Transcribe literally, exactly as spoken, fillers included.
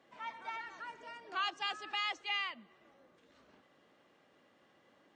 Come, San Sebastian!